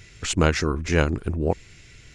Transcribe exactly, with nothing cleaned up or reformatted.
Smasher of Jen and What